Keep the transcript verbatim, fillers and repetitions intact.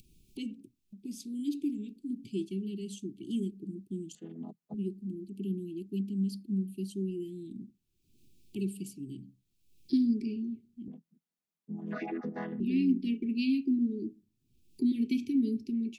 pues, pues uno esperaba como que ella hablara de su vida, como conoció a novio, como hombre, pero no, ella cuenta más cómo fue su vida profesional. Ok. Lo voy a contar porque ella como, como artista me gusta mucho.